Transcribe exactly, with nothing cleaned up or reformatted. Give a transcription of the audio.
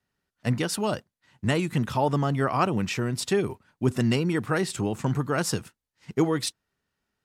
And guess what? Now you can call them on your auto insurance too with the Name Your Price tool from Progressive. It works